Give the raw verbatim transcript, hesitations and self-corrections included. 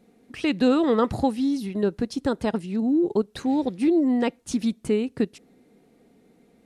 Toutes les deux, on improvise une petite interview autour d'une activité que tu